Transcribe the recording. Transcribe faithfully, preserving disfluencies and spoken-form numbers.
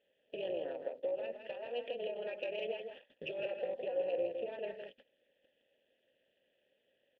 y en nada. Todas, cada vez que llega una querella, yo la copio a los gerenciales